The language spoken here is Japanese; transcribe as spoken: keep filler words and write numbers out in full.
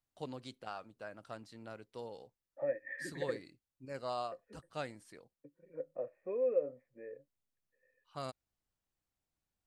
このギターみたいな感じになると、はい。すごい値が高いんですよ。あ、そうなんですね。はい。